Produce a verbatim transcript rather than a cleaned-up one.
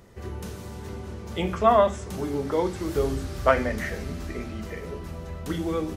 In class, we will go through those dimensions in detail. We will